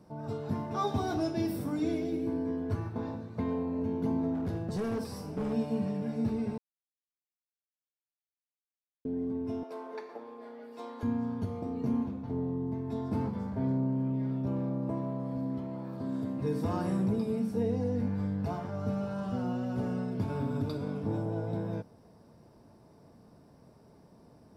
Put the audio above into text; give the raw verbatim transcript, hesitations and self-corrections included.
I wanna be free, just me. If I am anything,